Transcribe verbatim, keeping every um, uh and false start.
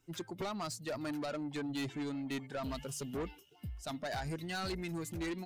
Cukup lama sejak main bareng Jun Ji Hyun di drama tersebut, sampai akhirnya Lee Min Ho sendiri